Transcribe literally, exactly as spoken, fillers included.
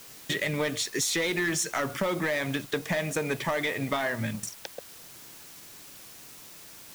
in which shaders are programmed depends on the target environment.